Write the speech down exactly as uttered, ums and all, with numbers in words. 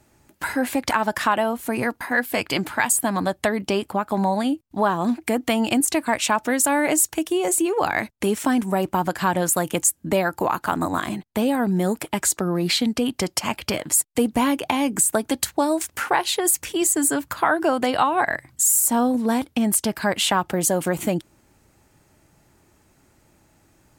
Perfect avocado for your perfect impress them on the third date guacamole? Well, good thing Instacart shoppers are as picky as you are. They find ripe avocados like it's their guac on the line. They are milk expiration date detectives. They bag eggs like the twelve precious pieces of cargo they are. So let Instacart shoppers overthink.